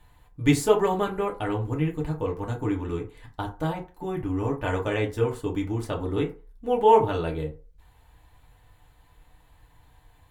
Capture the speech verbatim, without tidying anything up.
বিশ্বব্ৰহ্মাণ্ডৰ আৰম্ভণিৰ কথা কল্পনা কৰিবলৈ আটাইতকৈ দূৰৰ তাৰকাৰাজ্যৰ ছবিবোৰ চাবলৈ মোৰ বৰ ভাল লাগে।